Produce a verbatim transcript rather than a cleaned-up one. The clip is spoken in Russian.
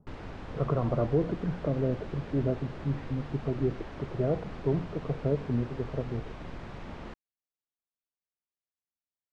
Программа работы представляется председателем и поддержки секретариата в том, что касается методов работы.